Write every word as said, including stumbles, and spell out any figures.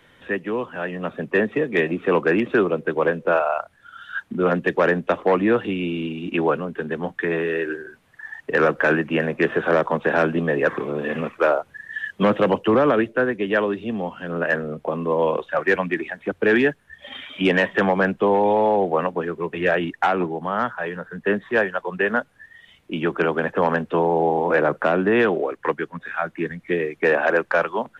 Yo, hay una sentencia que dice lo que dice durante cuarenta durante cuarenta folios y, y bueno, entendemos que el, el alcalde tiene que cesar al concejal de inmediato. Es nuestra nuestra postura a la vista de que ya lo dijimos en la, en, cuando se abrieron diligencias previas y en este momento, bueno, pues yo creo que ya hay algo más, hay una sentencia, hay una condena y yo creo que en este momento el alcalde o el propio concejal tienen que, que dejar el cargo